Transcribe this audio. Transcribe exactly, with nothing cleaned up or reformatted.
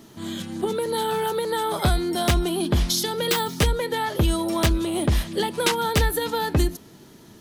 Put me now, run me now, under me. Show me love, tell me that you want me like no one has ever did.